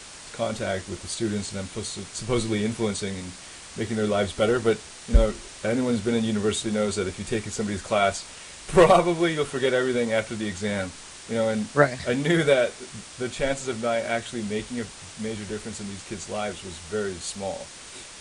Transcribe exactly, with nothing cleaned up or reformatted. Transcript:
contact with the students, and I'm supposedly influencing and making their lives better. But you know, anyone who's been in university knows that if you take somebody's class, probably you'll forget everything after the exam. You know, and right. I knew that the chances of my actually making a major difference in these kids' lives was very small.